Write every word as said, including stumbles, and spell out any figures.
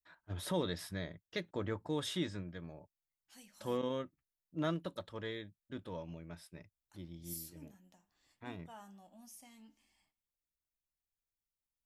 あそうですね。結構旅行シーズンでも、はいはい。と、なんとか取れるとは思いますね。あ、ギリギリでも。そうなんだ。なんはい。かあの温泉